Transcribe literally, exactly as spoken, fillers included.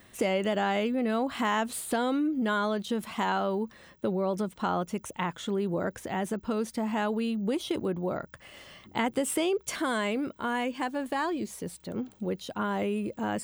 say that I, you know, have some knowledge of how the world of politics actually works as opposed to how we wish it would work. At the same time, I have a value system, which I uh,